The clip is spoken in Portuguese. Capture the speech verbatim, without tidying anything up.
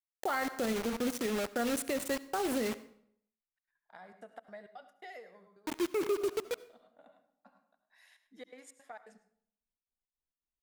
quarto ainda por cima, pra não esquecer de fazer. Aí você tá melhor do que eu, viu? E aí você faz